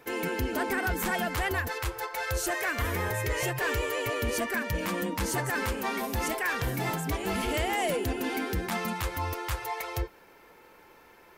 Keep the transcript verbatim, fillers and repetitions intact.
Mataram saya bena Shaka Shaka Shaka Shaka Shaka Hey